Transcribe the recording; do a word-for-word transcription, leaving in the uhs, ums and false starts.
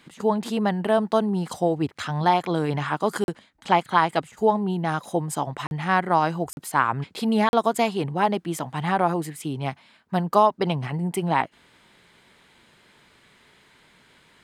ช่วงที่มันเริ่มต้นมีโควิดครั้งแรกเลยนะคะก็คือคล้ายๆกับช่วงมีนาคมสองพันห้าร้อยหกสิบสามทีเนี้ยเราก็จะเห็นว่าในปีสองพันห้าร้อยหกสิบสี่เนี่ยมันก็เป็นอย่างนั้นจริงๆแหละ